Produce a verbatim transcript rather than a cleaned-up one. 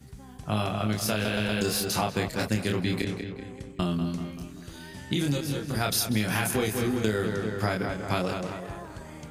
Uh, I'm excited about this topic. I think it'll be good. Um, even though they're perhaps you know, halfway through their private pilot